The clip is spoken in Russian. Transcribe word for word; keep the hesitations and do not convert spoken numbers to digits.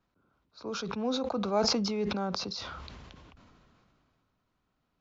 слушать музыку двадцать девятнадцать